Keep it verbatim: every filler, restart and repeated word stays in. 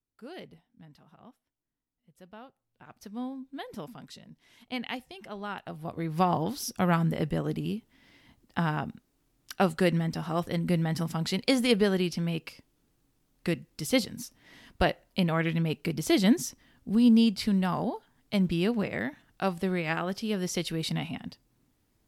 good mental health. It's about optimal mental function. And I think a lot of what revolves around the ability um, of good mental health and good mental function is the ability to make good decisions. But in order to make good decisions, we need to know and be aware of the reality of the situation at hand.